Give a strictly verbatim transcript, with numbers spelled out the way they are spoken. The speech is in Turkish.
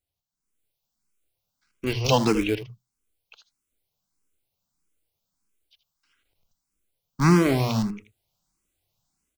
Hı hı, onu da biliyorum. Hmm.